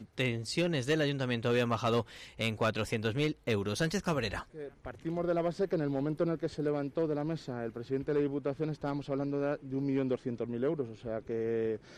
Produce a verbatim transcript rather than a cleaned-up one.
tensiones del ayuntamiento habían bajado en cuatrocientos mil euros. Sánchez Cabrera. Partimos de la base que en el momento en el que se levantó de la mesa el presidente de la Diputación estábamos hablando de un millón doscientos mil euros, o sea que